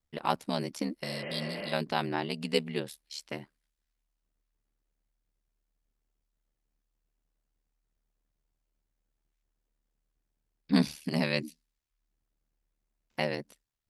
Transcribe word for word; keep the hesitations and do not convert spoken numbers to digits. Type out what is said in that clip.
atman için e, belli yöntemlerle gidebiliyorsun işte. Evet, evet.